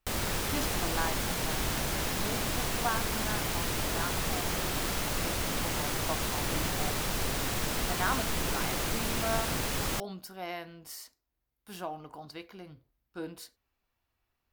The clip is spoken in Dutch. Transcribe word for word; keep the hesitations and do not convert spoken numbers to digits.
kustbeleid de pagina van de naam met name livestreamen omtrent persoonlijke ontwikkeling. Punt.